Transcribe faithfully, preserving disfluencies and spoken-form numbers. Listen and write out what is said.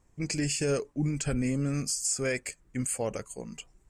eigentliche Unternehmenszweck im Vordergrund.